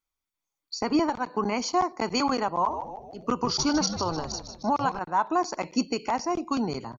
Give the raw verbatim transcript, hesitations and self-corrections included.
S'havia de reconèixer que Déu era bo i proporciona estones molt agradables a qui té casa i cuinera.